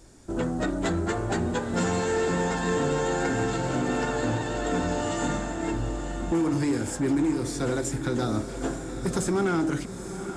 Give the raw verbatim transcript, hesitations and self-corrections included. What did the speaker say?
Muy buenos días, bienvenidos a Galaxia Escaldada. Esta semana trajimos